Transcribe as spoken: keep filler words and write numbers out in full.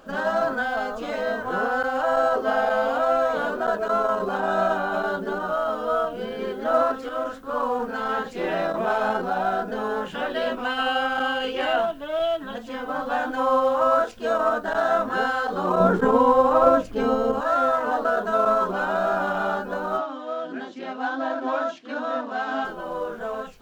Ночевала ночью,